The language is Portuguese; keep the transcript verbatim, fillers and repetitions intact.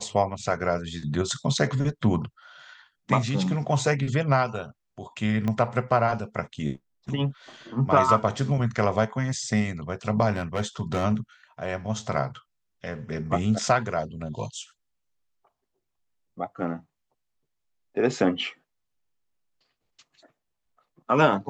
formas sagradas de Deus, você consegue ver tudo. Tem gente que Bacana. não consegue ver nada, porque não está preparada para aquilo. Sim. Não Mas a tá. partir do momento que ela vai conhecendo, vai trabalhando, vai estudando, aí é mostrado. É, é bem Bacana. sagrado o negócio. Bacana. Interessante. Alan,